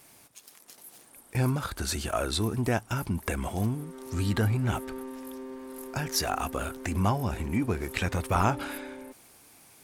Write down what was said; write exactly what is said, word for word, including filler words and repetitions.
Er machte sich also in der Abenddämmerung wieder hinab. Als er aber die Mauer hinübergeklettert war,